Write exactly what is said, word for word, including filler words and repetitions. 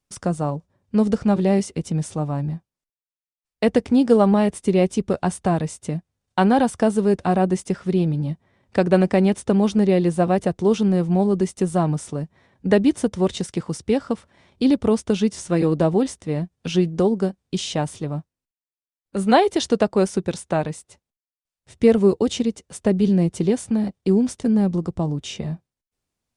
сказал, но вдохновляюсь этими словами. Эта книга ломает стереотипы о старости. Она рассказывает о радостях времени, когда наконец-то можно реализовать отложенные в молодости замыслы, добиться творческих успехов или просто жить в свое удовольствие, жить долго и счастливо. Знаете, что такое суперстарость? В первую очередь стабильное телесное и умственное благополучие.